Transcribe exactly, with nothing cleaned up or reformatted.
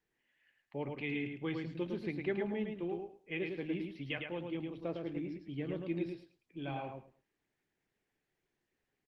Porque, pues, entonces, ¿en qué momento eres feliz si ya todo el tiempo estás feliz y ya no tienes la